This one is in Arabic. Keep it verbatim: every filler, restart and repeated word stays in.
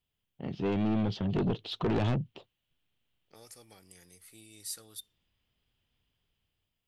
يعني زي مين مثلا تقدر تذكر لي حد؟ اه طبعا، يعني في ساوث